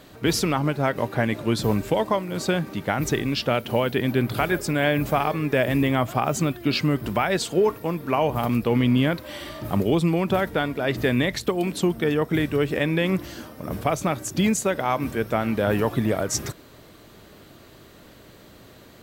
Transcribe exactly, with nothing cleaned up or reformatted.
Bis zum Nachmittag auch keine größeren Vorkommnisse. Die ganze Innenstadt heute in den traditionellen Farben der Endinger Fasnet geschmückt. Weiß, Rot und Blau haben dominiert. Am Rosenmontag dann gleich der nächste Umzug der Joggeli durch Ending. Und am Fastnachtsdienstagabend wird dann der Joggeli als